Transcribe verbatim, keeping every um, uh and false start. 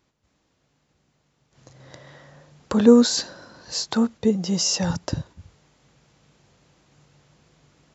плюс сто пятьдесят